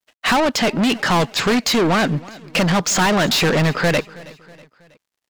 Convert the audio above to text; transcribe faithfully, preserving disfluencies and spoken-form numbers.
How a technique called three two one can help silence your inner critic.